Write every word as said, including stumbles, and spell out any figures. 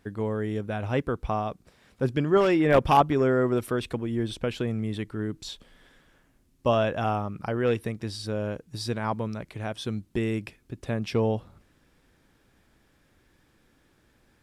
category of that hyperpop that's been really, you know, popular over the first couple of years, especially in music groups. But um, I really think this is a this is an album that could have some big potential.